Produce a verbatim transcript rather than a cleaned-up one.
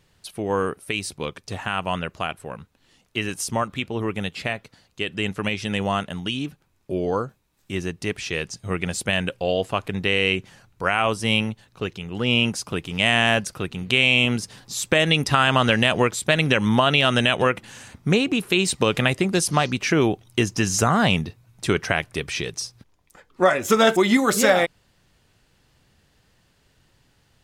for Facebook to have on their platform? Is it smart people who are going to check, get the information they want, and leave? Or is it dipshits who are going to spend all fucking day browsing, clicking links, clicking ads, clicking games, spending time on their network, spending their money on the network? Maybe Facebook, and I think this might be true, is designed to attract dipshits. Right. So that's what you were saying. Yeah.